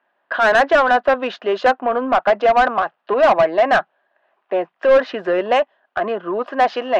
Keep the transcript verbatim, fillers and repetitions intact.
खाणा जेवणाचो विश्लेशक म्हणून म्हाका जेवण मात्तूय आवडलें ना. तें चड शिजयल्लें आनी रूच नाशिल्लें.